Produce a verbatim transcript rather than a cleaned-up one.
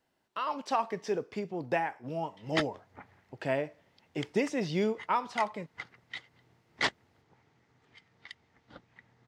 I'm talking to the people that want more, okay? If this is you, I'm talking